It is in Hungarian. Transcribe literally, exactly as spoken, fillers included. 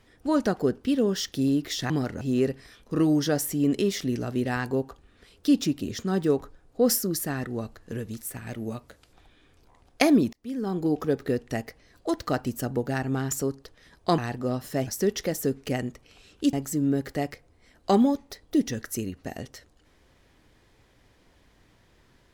Voltak ott piros, kék, sárga, rózsaszín és lila virágok, kicsik és nagyok, hosszú szárúak, rövid szárúak. Emitt pillangók röpködtek, ott Katica bogár mászott, a márga fej szöcske szökkent, itt megzümmögtek, a mott tücsök ciripelt.